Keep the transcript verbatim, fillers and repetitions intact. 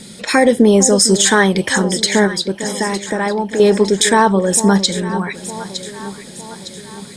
Part of me is also trying to come to terms with the fact that I won't be able to travel as much anymore.